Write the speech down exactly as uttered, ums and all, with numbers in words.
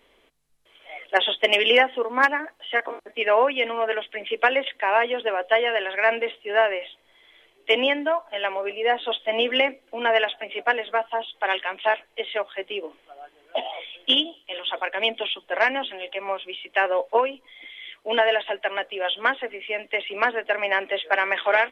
La sostenibilidad urbana se ha convertido hoy en uno de los principales caballos de batalla de las grandes ciudades, teniendo en la movilidad sostenible una de las principales bazas para alcanzar ese objetivo. Y en los aparcamientos subterráneos, en el que hemos visitado hoy, una de las alternativas más eficientes y más determinantes para mejorar